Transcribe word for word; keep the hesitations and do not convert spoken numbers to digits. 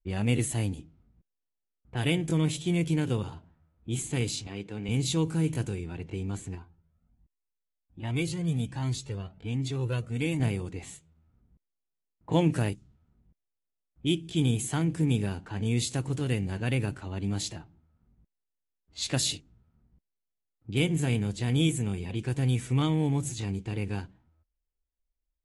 辞める際に、タレントの引き抜きなどは一切しないと年少開花と言われていますが、辞めジャニに関しては現状がグレーなようです。今回、一気にさん組が加入したことで流れが変わりました。しかし、現在のジャニーズのやり方に不満を持つジャニタレが、